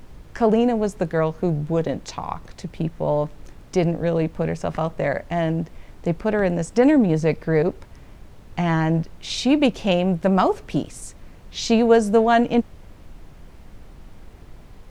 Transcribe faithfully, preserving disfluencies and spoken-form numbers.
Kalina was the girl who wouldn't talk to people, didn't really put herself out there, and they put her in this dinner music group, and she became the mouthpiece. She was the one in